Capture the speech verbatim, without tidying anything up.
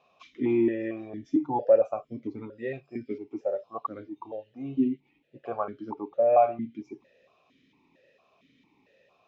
Y eh, sí, como para estar juntos en el ambiente, después empezar a colocar así como un D J y que el man empiece a tocar y empiece